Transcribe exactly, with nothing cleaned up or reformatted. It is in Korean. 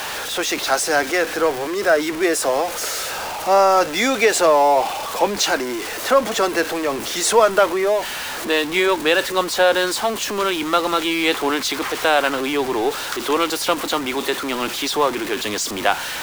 소식 자세하게 들어봅니다. 이 부에서 아, 뉴욕에서 검찰이 트럼프 전 대통령 기소한다고요? 네, 뉴욕 맨해튼 검찰은 성추문을 입막음하기 위해 돈을 지급했다라는 의혹으로 도널드 트럼프 전 미국 대통령을 기소하기로 결정했습니다.